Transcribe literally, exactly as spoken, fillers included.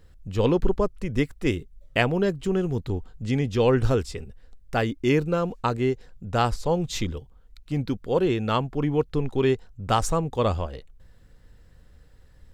জলপ্রপাতটি দেখতে এমন একজনের মতো, যিনি জল ঢালছেন। তাই এর নাম আগে ‘দা সং’ ছিল, কিন্তু পরে নাম পরিবর্তন করে ‘দাসাম’ করা হয়।